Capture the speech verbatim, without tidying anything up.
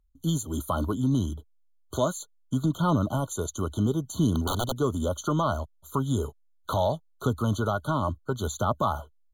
easily find what you need. Plus, you can count on access to a committed team ready to go the extra mile for you. Call, click Grainger dot com, or just stop by.